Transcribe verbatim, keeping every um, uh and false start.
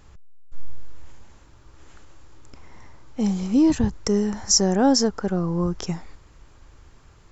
эльвира т зараза караоке